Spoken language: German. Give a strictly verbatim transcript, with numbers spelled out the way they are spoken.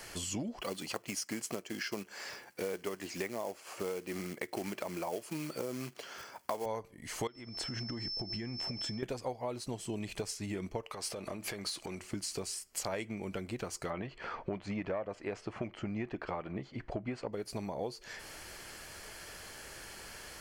sucht. Also ich habe die Skills natürlich schon äh, deutlich länger auf äh, dem Echo mit am Laufen, ähm, aber ich wollte eben zwischendurch probieren, funktioniert das auch alles noch so, nicht, dass du hier im Podcast dann anfängst und willst das zeigen und dann geht das gar nicht. Und siehe da, das erste funktionierte gerade nicht. Ich probiere es aber jetzt nochmal aus.